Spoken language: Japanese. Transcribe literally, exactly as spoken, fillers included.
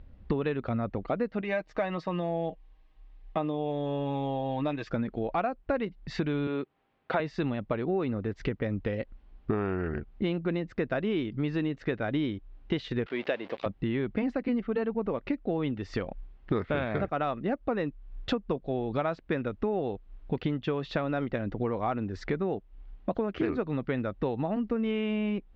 通れるかなとか、で、取り扱いのその、あのー、なんですかね、こう、洗ったりする回数もやっぱり多いので、つけペンって。うん。インクにつけたり、水につけたり、ティッシュで拭いたりとかっていう、ペン先に触れることが結構多いんですよ。うん、だから、やっぱね、ちょっとこう、ガラスペンだと、こう緊張しちゃうなみたいなところがあるんですけど、まあ、この金属のペンだと、まあ、本当に